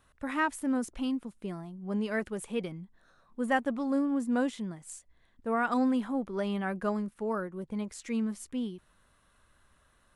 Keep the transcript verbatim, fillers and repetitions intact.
Perhaps the most painful feeling, when the Earth was hidden, was that the balloon was motionless, though our only hope lay in our going forward with an extreme of speed.